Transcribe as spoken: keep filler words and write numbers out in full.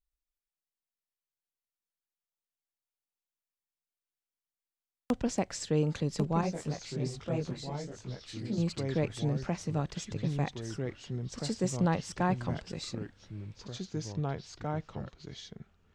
Opus X three includes a wide selection of spray brushes you can use to create some impressive artistic effects, such as this night sky composition. Such as this night sky composition.